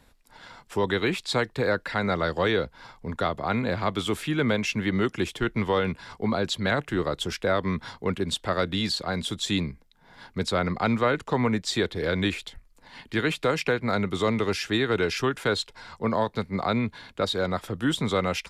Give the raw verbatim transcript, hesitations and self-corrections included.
Vor Gericht zeigte er keinerlei Reue und gab an, er habe so viele Menschen wie möglich töten wollen, um als Märtyrer zu sterben und ins Paradies einzuziehen. Mit seinem Anwalt kommunizierte er nicht. Die Richter stellten eine besondere Schwere der Schuld fest und ordneten an, dass er nach Verbüßen seiner Strafe